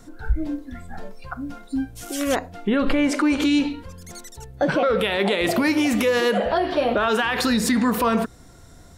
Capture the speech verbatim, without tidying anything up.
You okay, Squeaky? Okay. Okay, okay. Squeaky's good. Okay. That was actually super fun.